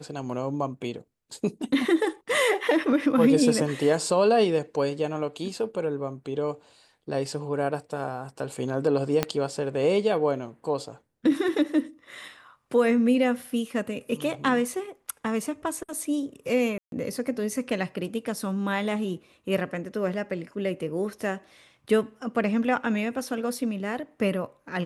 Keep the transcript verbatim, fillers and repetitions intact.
se enamoró de un vampiro. Me Porque se imagino. sentía sola y después ya no lo quiso, pero el vampiro la hizo jurar hasta, hasta el final de los días que iba a ser de ella. Bueno, cosas. Pues mira, fíjate, es que a Ujú. veces, a veces pasa así, eh, de eso que tú dices que las críticas son malas y, y de repente tú ves la película y te gusta. Yo, por ejemplo, a mí me pasó algo similar, pero al